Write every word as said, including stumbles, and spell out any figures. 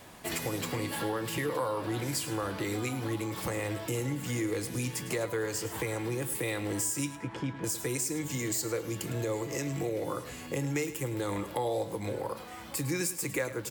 twenty twenty-four, and here are our readings from our daily reading plan in view as we together as a family of families seek to keep His face in view so that we can know Him more and make Him known all the more. To do this together